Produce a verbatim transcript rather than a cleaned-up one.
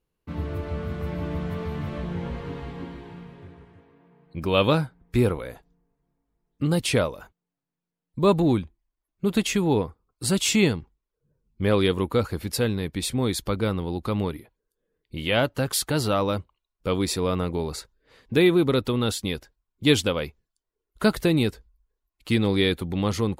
Глава первая. Начало. «Бабуль, ну ты чего? Зачем?» Мял я в руках официальное письмо из поганого лукоморья. «Я так сказала», — повысила она голос. «Да и выбора-то у нас нет. Ешь давай». «Как-то нет». Кинул я эту бумажонку